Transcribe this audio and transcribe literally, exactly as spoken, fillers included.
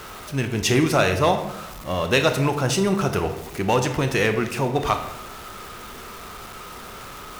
그 제휴사에서 어, 내가 등록한 신용카드로 머지포인트 앱을 켜고 박